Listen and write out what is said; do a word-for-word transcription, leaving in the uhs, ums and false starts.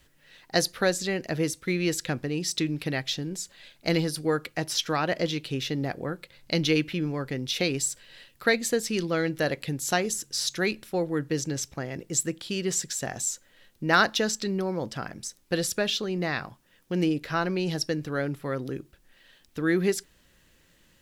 As president of his previous company, Student Connections, and his work at Strata Education Network and J P Morgan Chase, Craig says he learned that a concise, straightforward business plan is the key to success, not just in normal times, but especially now, when the economy has been thrown for a loop. Through his